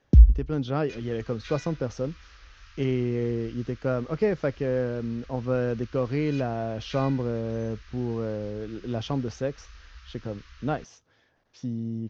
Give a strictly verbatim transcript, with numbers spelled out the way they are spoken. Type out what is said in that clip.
Il était plein de gens, il y avait comme soixante personnes. Et il était comme, OK, fait que euh, on va décorer la chambre euh, pour euh, la chambre de sexe. J'étais comme, nice. Puis